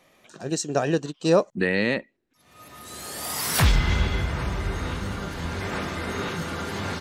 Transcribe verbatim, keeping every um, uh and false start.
알겠습니다. 알려드릴게요. 네.